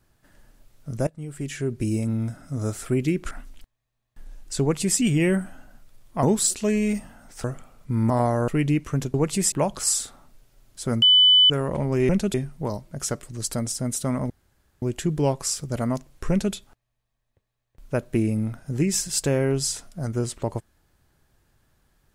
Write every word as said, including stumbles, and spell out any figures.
That new feature being the three D printer. So what you see here are mostly three D printed. What you see blocks. So in they're only printed, well, except for the sandstone, only two blocks that are not printed. That being these stairs and this block of